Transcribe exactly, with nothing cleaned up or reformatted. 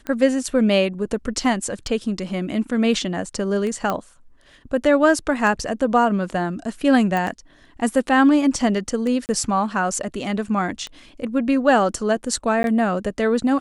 Her visits were made with the pretense of taking to him information as to Lily's health, but there was perhaps at the bottom of them a feeling that, as the family intended to leave the small house at the end of March, it would be well to let the squire know that there was no